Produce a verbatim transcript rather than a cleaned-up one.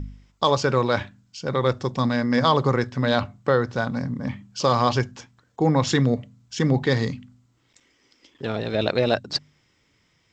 alasedolle sedolle, tota, niin, niin, algoritmeja pöytään, niin, niin saadaan sitten kunnon simu, simu kehiin. Joo, ja vielä, vielä